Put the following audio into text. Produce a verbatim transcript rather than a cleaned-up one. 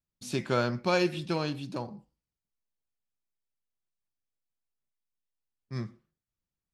C'est quand même pas évident, évident. Hmm.